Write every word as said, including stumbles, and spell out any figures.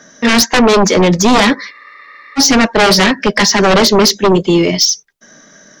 Gasta menys energia que la seva presa que caçadores més primitives.